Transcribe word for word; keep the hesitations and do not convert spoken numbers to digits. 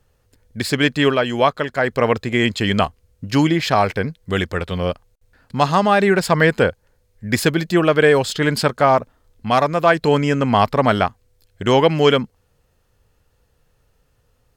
ഡിസബിലിറ്റിയുള്ള യുവാക്കൾക്കായി പ്രവർത്തിക്കുകയും ചെയ്യുന്ന ജൂലി ഷാൾട്ടൻ വെളിപ്പെടുത്തുന്നത്. മഹാമാരിയുടെ സമയത്ത് ഡിസബിലിറ്റിയുള്ളവരെ ഓസ്ട്രേലിയൻ സർക്കാർ മറന്നതായി തോന്നിയെന്ന് മാത്രമല്ല, രോഗം മൂലം